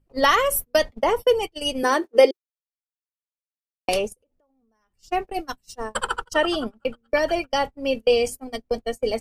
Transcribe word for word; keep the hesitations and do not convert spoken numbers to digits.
Last but definitely not the guys, itong Mac. Syempre Mac siya. Charing. My brother got me this nung nagpunta sila